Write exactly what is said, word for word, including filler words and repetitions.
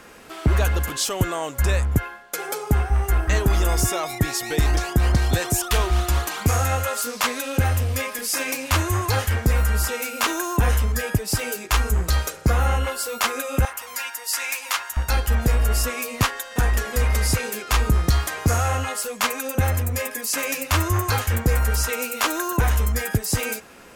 We got the Patron on deck, and we on South Beach, baby. Let's go. My love so good, I can make her see. I can make her see. I can make her see. Ooh. My love so good, I can make her see. I can make her see. I can make her see. Ooh. My love so good, I can make her see. I can make her see. I can make her see.